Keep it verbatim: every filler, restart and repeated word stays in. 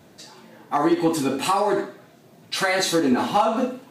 are equal to the power transferred in the hub